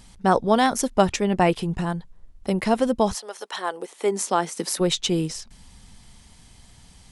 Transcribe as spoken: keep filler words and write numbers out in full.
Melt one ounce of butter in a baking pan, then cover the bottom of the pan with thin slices of Swiss cheese.